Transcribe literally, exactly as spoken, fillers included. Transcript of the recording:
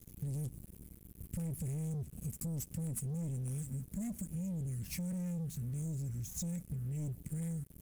Well, they pray for him, of course, pray for me tonight, but pray for all of our shut-ins and those that are sick and need prayer.